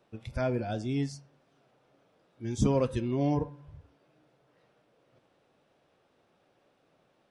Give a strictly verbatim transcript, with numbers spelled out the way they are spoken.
الكتاب العزيز من سورة النور